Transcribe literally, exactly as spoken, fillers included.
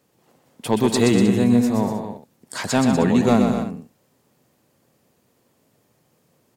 저도 제 인생에서 가장 멀리 간